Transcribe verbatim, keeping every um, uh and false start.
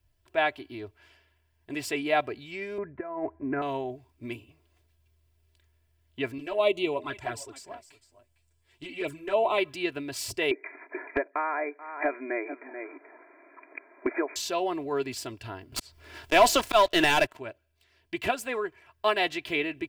back at you. And they say, yeah, but you don't know me. You have no idea what my past looks like. You, you have no idea the mistakes that I have made. We feel so unworthy sometimes. They also felt inadequate. Because they were uneducated,